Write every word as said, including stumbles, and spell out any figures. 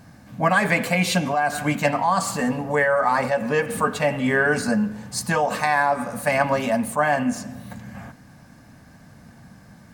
When I vacationed last week in Austin, where I had lived for ten years and still have family and friends,